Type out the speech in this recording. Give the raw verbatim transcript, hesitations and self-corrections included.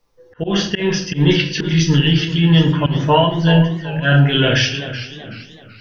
Postings, die nicht zu diesen Richtlinien konform sind, werden gelöscht.